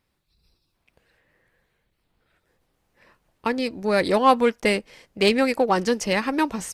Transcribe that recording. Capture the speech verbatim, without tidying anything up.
아니, 뭐야, 영화 볼 때 네 명이 꼭 완전 쟤야? 한 명 봤,